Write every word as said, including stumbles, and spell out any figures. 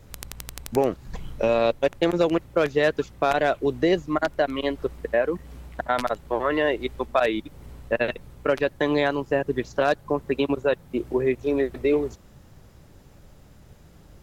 Bom, uh, nós temos alguns projetos para o desmatamento zero na Amazônia e no país. Uh, o projeto tem ganhado um certo destaque, conseguimos aqui o regime de urgência